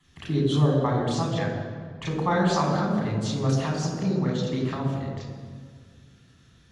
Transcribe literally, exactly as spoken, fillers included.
to be absorbed by your subject. To acquire self-confidence, you must have something in which to be confident.